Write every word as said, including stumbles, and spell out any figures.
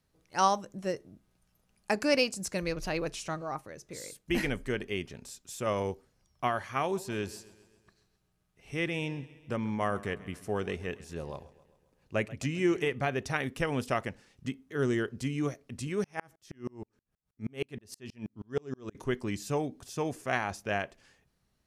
all the a good agent's going to be able to tell you what your stronger offer is, period. Speaking of good agents, so are houses hitting the market before they hit Zillow? Like, do you, it, by the time Kevin was talking do, earlier, do you do you have to make a decision really, really quickly, so so fast that